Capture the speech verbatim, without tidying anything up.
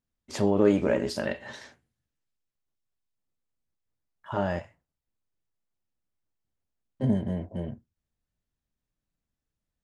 ちょうどいいぐらいでしたね。はい。うんうんうん。